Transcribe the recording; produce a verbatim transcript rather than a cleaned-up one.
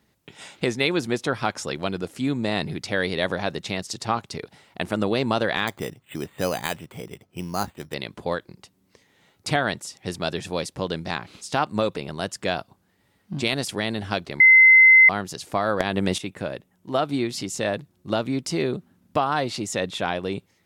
His name was Mister Huxley, one of the few men who Terry had ever had the chance to talk to, and from the way Mother acted, she was so agitated, he must have been important. Terrence, his mother's voice pulled him back. Stop moping and let's go. Mm. Janice ran and hugged him, arms as far around him as she could. Love you, she said. Love you too. Bye, she said shyly.